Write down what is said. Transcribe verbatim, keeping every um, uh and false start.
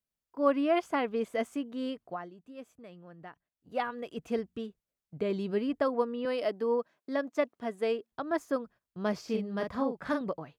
Courier service ꯑꯁꯤꯒꯤ quality ꯑꯁꯤꯅ ꯑꯩꯉꯣꯟꯗ ꯌꯥꯝꯅ ꯏꯊꯤꯜ ꯄꯤ꯫ ꯗꯦꯂꯤꯚꯔꯤ ꯇꯧꯕ ꯃꯤꯑꯣꯏ ꯑꯗꯨ ꯂꯝꯆꯠ ꯐꯖꯩ ꯑꯃꯁꯨꯡ ꯃꯁꯤꯟ ꯃꯊꯧ ꯈꯪꯕ ꯑꯣꯏ꯫